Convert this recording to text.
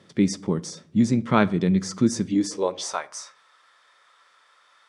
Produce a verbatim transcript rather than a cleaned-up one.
Spaceports, using private and exclusive use launch sites.